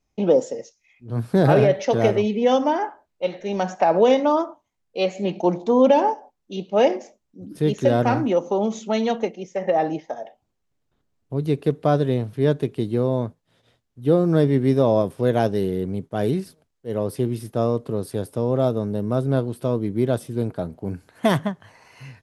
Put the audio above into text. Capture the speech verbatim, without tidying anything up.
mil veces. Había choque claro. de idioma, el clima está bueno, es mi cultura y pues sí, hice claro. el cambio, fue un sueño que quise realizar. Oye, qué padre. Fíjate que yo, yo no he vivido afuera de mi país, pero sí he visitado otros y hasta ahora donde más me ha gustado vivir ha sido en Cancún.